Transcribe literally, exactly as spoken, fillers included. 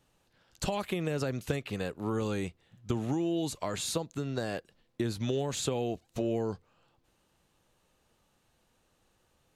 talking as I'm thinking it, really, the rules are something that is more so for